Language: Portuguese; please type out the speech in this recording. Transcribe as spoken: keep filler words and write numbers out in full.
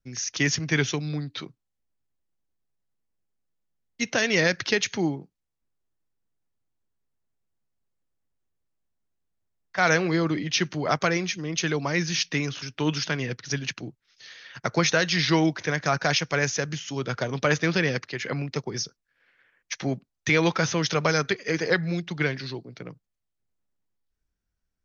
que esse me interessou muito. E Tiny Epic é tipo. Cara, é um euro e, tipo, aparentemente ele é o mais extenso de todos os Tiny Epics. Ele, tipo, a quantidade de jogo que tem naquela caixa parece absurda, cara. Não parece nem um Tiny Epic, é, é muita coisa. Tipo, tem alocação de trabalhador. É, é muito grande o jogo, entendeu?